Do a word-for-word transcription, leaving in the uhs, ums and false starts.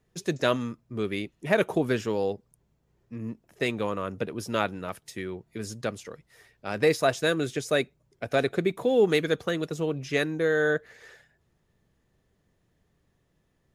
just a dumb movie. It had a cool visual thing going on, but it was not enough to. It was a dumb story. Uh, they slash them was just like, I thought it could be cool. Maybe they're playing with this whole gender.